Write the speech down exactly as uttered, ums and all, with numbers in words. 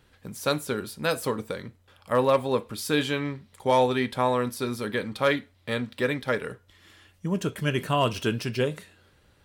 and sensors and that sort of thing. Our level of precision, quality, tolerances are getting tight and getting tighter. You went to a community college, didn't you, Jake?